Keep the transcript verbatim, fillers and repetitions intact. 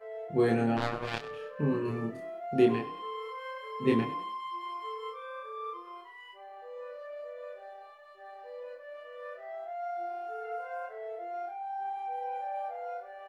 Bueno, a ver, mm, dime, dime.